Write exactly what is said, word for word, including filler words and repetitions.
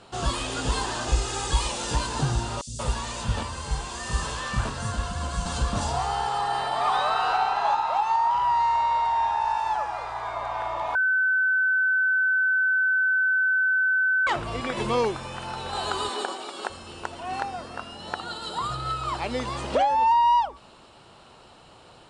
He needs to move. I need security.